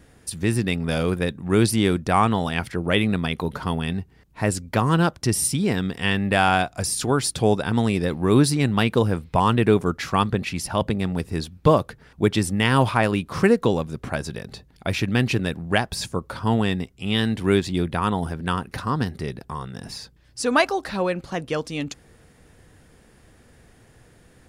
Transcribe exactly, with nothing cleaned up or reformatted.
visiting, though, that Rosie O'Donnell, after writing to Michael Cohen, has gone up to see him. And uh, a source told Emily that Rosie and Michael have bonded over Trump, and she's helping him with his book, which is now highly critical of the president. I should mention that reps for Cohen and Rosie O'Donnell have not commented on this. So Michael Cohen pled guilty in